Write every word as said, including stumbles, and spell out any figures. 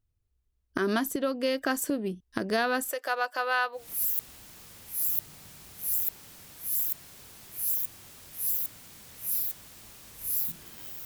Amasiro g'e Kasubi agaba Ssekabaka ba Buganda.